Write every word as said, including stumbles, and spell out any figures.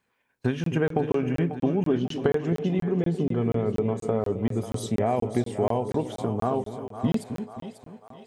Se a gente não tiver controle de tudo, a gente perde o equilíbrio mesmo da, da nossa vida social, pessoal, profissional. Isso, isso, isso.